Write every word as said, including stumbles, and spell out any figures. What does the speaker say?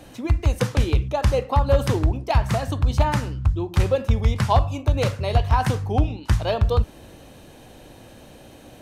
ชีวิตติดสปีดกับเด็ดความเร็วสูงจากแสนสุขวิชั่นดูเคเบิลทีวีพร้อมอินเทอร์เน็ตในราคาสุดคุ้มเริ่มต้น